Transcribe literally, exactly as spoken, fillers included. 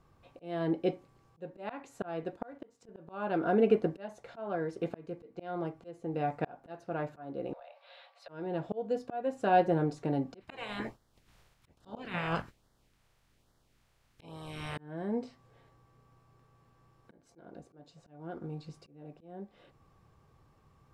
And it, the back side, the part that's to the bottom, I'm going to get the best colors if I dip it down like this and back up. That's what I find anyway. So I'm going to hold this by the sides, and I'm just going to dip it in, pull it out, and that's not as much as I want. Let me just do that again.